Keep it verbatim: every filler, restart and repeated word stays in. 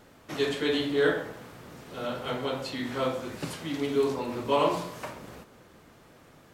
Get ready here. Uh, I want to have the three windows on the bottom.